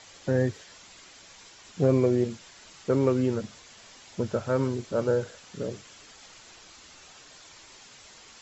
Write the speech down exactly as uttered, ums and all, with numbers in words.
ماشي. يلا بينا. يلا بينا. متحمس على. يلا.